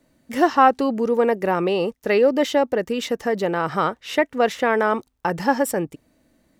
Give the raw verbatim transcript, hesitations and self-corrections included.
मेघहातुबुरुवनग्रामे त्रयोदश प्रतिशतजनाः षट् वर्षाणाम् अधः सन्ति।